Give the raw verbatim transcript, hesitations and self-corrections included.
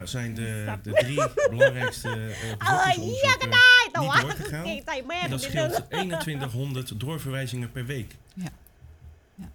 zijn de, de drie belangrijkste uh, bevolkingsonderzoeken niet doorgegaan. En dat scheelt eenentwintighonderd doorverwijzingen per week. Ja.